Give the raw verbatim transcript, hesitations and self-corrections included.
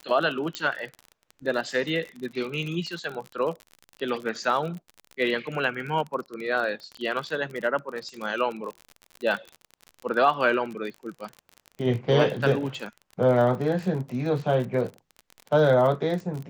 toda la lucha de la serie, desde un inicio se mostró que los de Sound querían como las mismas oportunidades, que ya no se les mirara por encima del hombro, ya, por debajo del hombro, disculpa. Y es que toda esta de, lucha. De verdad no tiene sentido, o sea, yo, o sea, de verdad no tiene sentido.